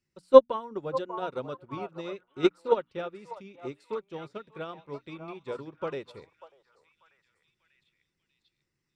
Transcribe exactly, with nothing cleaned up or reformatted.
બસો પાઉન્ડ વજનના રમતવીરને એકસો અઠ્યાવીસ થી એકસો ચોસઠ ગ્રામ પ્રોટીનની જરૂર પડે છે.